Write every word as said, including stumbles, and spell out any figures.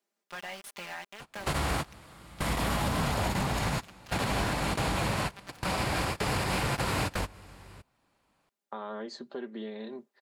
para este año también. Ay, súper bien.